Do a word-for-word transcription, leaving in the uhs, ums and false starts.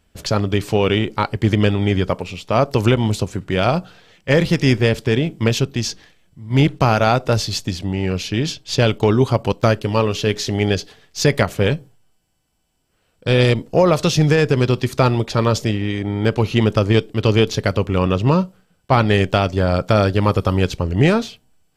αυξάνονται οι φόροι επειδή μένουν ίδια τα ποσοστά. Το βλέπουμε στο ΦΠΑ. Έρχεται η δεύτερη μέσω της μη παράτασης της μείωσης σε αλκοολούχα ποτά και μάλλον σε έξι μήνες σε καφέ. Ε, όλο αυτό συνδέεται με το ότι φτάνουμε ξανά στην εποχή με, τα δύο, με το δύο τοις εκατό πλεόνασμα. Πάνε τα, τα γεμάτα ταμεία της πανδημίας.